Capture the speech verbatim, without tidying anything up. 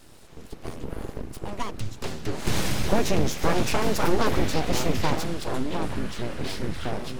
Greetings, friend friends, and welcome to Issue Thirty.